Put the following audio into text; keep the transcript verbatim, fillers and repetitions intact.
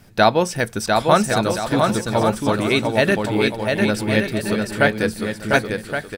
Doubles have this constant of two to the power forty-eight added to it, and thus we had to subtract it.